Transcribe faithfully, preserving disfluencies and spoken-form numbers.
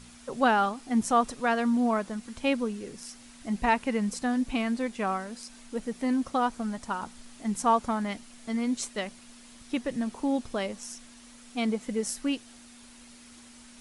but well, and salt it rather more than for table use, and pack it in stone pans or jars, with a thin cloth on the top, and salt on it an inch thick. Keep it in a cool place, and if it is sweet